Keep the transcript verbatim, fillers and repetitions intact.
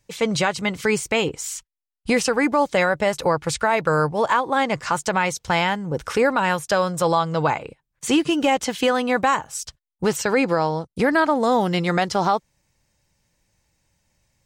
and judgment-free space. Your Cerebral therapist or prescriber will outline a customized plan with clear milestones along the way, so you can get to feeling your best. With Cerebral, you're not alone in your mental health.